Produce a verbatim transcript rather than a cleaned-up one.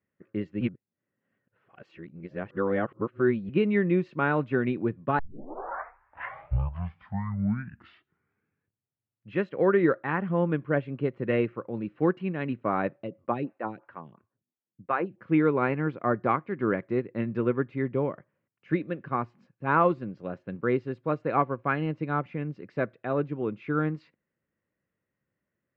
is the frustrating disaster after for you begin your new smile journey with Bite. Every three weeks. Just order your at-home impression kit today for only fourteen ninety-five at Byte dot com. Byte clear liners are doctor-directed and delivered to your door. Treatment costs thousands less than braces, plus they offer financing options, accept eligible insurance.